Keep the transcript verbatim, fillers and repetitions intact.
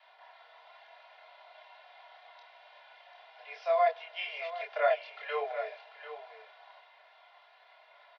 Рисовать идеи в тетрадь клевые, клевые.